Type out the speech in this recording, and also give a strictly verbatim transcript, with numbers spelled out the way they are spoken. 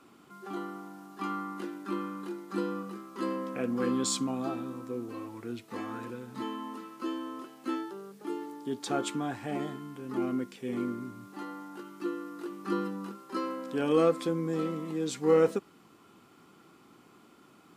And when you smile, the world is brighter. You touch my hand and I'm a king. Your love to me is worth a